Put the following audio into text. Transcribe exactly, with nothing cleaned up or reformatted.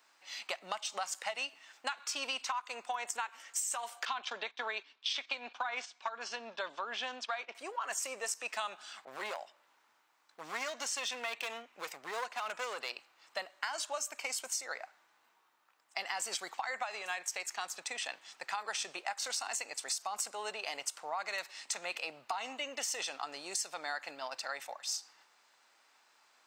get much less petty. Not T V talking points, not self-contradictory chicken price partisan diversions, right? If you want to see this become real, real decision-making with real accountability, then as was the case with Syria, and as is required by the United States Constitution, the Congress should be exercising its responsibility and its prerogative to make a binding decision on the use of American military force.